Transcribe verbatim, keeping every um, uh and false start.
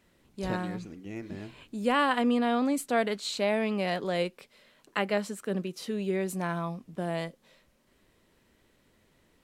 Yeah. Ten years in the game, man. Yeah, I mean, I only started sharing it, like, I guess it's going to be two years now, but